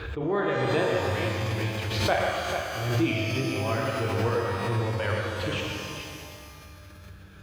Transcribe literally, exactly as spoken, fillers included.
The word evidently means respect, and indeed, you didn't learn a good word, and will bear repetition.